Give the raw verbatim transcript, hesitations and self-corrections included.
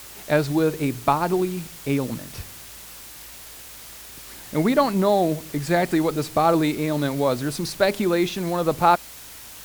as with a bodily ailment. And we don't know exactly what this bodily ailment was. There's some speculation. One of the pop